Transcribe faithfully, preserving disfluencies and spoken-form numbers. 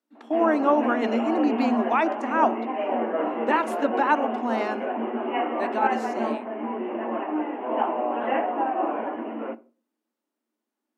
pouring over and the enemy being wiped out. That's the battle plan that God is saying.